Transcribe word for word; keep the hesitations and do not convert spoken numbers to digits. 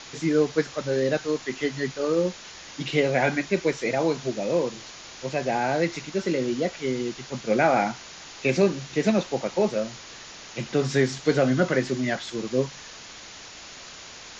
sido pues cuando era todo pequeño y todo, y que realmente pues era buen jugador. O sea, ya de chiquito se le veía que, que controlaba, que eso, que eso no es poca cosa. Entonces, pues a mí me pareció muy absurdo